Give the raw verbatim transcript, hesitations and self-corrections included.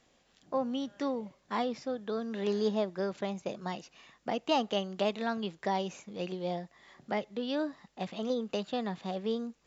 Oh, me too. I also don't really have girlfriends that much, but I think I can get along with guys very well. But do you have any intention of having